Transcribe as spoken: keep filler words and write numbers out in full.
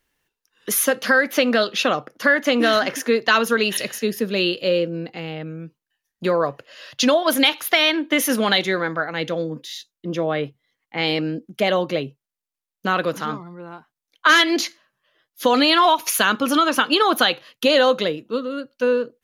So third single, shut up. Third single, exclu- that was released exclusively in um, Europe. Do you know what was next then? This is one I do remember and I don't enjoy. Um, Get Ugly. Not a good song. I don't remember that. And funny enough, samples another song. You know, it's like Get Ugly.